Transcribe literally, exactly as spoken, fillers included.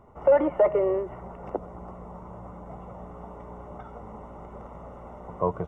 thirty seconds. Focus.